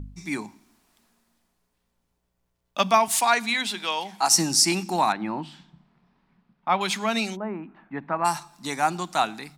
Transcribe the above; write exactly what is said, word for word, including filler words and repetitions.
About five years ago, hace cinco años, I was running late. Yo estaba llegando tarde.